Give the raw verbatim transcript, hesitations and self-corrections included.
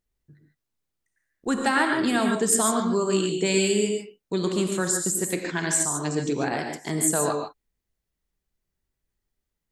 With that, you know, with the song with Willie, they were looking for a specific kind of song as a duet. And so